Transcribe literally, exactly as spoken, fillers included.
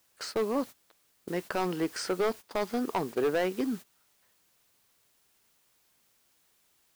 så godt, men kan like så godt ta den andre veien.